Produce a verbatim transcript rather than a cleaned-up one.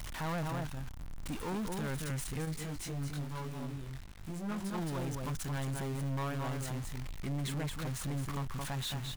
However, the author of this irritating volume is not always botanizing and moralizing in this reckless and improper fashion.